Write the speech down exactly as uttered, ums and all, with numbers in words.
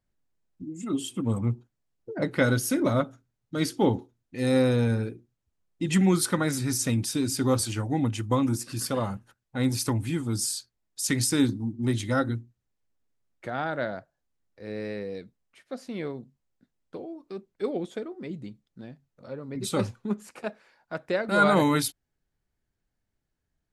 Justo, mano. É, cara, sei lá. Mas, pô, é... e de música mais recente, você gosta de alguma? De bandas que, sei lá, ainda estão vivas? Sem ser Lady Gaga? Cara, é, tipo assim, eu tô, eu, eu ouço Iron Maiden, né? O Iron Maiden faz Só. música até Ah, agora. não, mas